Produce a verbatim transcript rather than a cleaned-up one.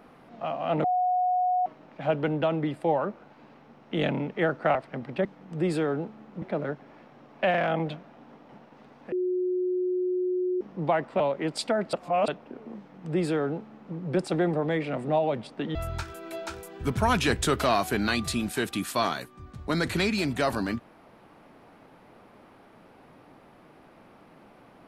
uh, on a had been done before in aircraft in particular. These are particular, and by it starts off. These are bits of information of knowledge that you. The project took off in nineteen fifty-five when the Canadian government